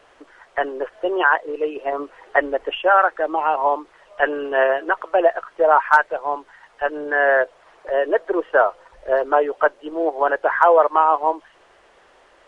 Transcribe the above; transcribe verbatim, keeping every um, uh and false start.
أن نستمع إليهم، أن نتشارك معهم، أن نقبل اقتراحاتهم، أن ندرس ما يقدموه ونتحاور معهم